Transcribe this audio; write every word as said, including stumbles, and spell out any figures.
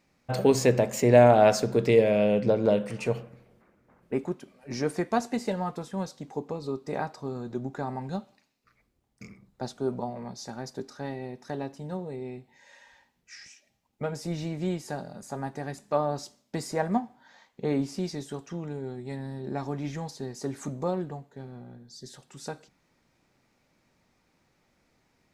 trop cet accès-là à ce côté euh, de la, de la culture. Écoute, je fais pas spécialement attention à ce qu'ils proposent au théâtre de Bucaramanga, parce que bon, ça reste très, très latino et je- même si j'y vis, ça, ça m'intéresse pas spécialement. Et ici, c'est surtout le, il y a- la religion, c'est c'est le football, donc euh, c'est surtout ça qui